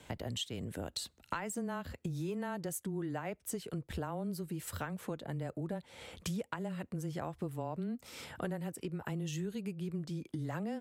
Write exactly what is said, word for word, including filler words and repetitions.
anstehen wird. Eisenach, Jena, das Duo Leipzig und Plauen sowie Frankfurt an der Oder, die alle hatten sich auch beworben. Und dann hat es eben eine Jury gegeben, die lange